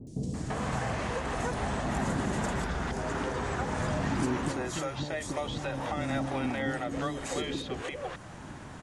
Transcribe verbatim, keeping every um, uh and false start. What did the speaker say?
So I've saved most of that pineapple in there, and I broke it loose so people